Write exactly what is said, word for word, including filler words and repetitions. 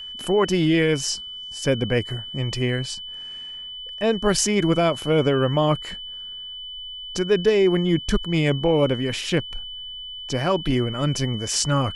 Forty years, said the baker, in tears, and proceed without further remark to the day when you took me aboard of your ship to help you in hunting the Snark.